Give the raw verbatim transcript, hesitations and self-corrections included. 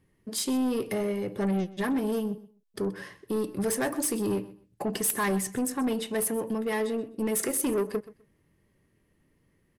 é, planejamento, e você vai conseguir conquistar isso, principalmente vai ser uma viagem inesquecível, que